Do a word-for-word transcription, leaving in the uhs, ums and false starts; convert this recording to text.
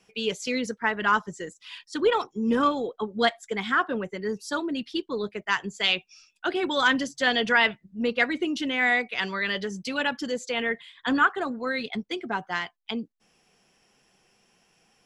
be a series of private offices. So we don't know what's going to happen with it. And so many people look at that and say, okay, well, I'm just going to drive, make everything generic, and we're going to just do it up to this standard. I'm not going to worry and think about that. And